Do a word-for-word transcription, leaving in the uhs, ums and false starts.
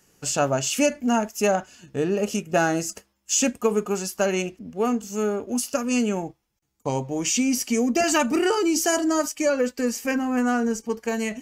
Warszawa, świetna akcja, Lechii Gdańsk szybko wykorzystali błąd w ustawieniu. Kobusiński uderza, broni Sarnowski, ależ to jest fenomenalne spotkanie.